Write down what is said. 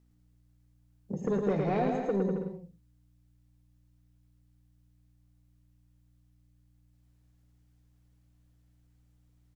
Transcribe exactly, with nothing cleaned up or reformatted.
Extraterrestre?